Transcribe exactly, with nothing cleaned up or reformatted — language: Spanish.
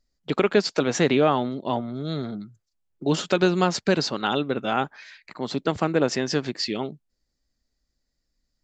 Yo creo que eso tal vez se deriva a un, a un gusto tal vez más personal, ¿verdad? Que como soy tan fan de la ciencia ficción,